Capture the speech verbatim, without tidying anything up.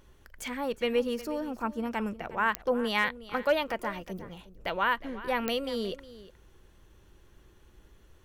ใช่เป็นเวทีสู้ทางความคิดทางการเมืองแต่ว่าตรงเนี้ยมันก็ยังกระจายกันอยู่ไงแต่ว่ายังไม่มี